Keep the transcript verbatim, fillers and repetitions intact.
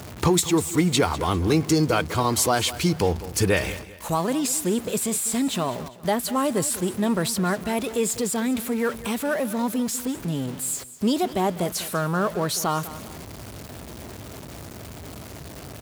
Post your free job on linkedin dot com slash people today. Quality sleep is essential. That's why the Sleep Number Smart Bed is designed for your ever-evolving sleep needs. Need a bed that's firmer or soft?